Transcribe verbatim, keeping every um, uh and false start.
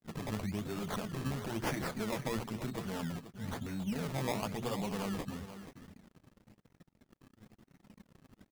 το κομπιούτερ εξάπτω είναι το εξής. Και εδώ πάω στο τρίτο θέμα. Στην ελληνία, αλλά από τώρα μπορώ να λύσουμε.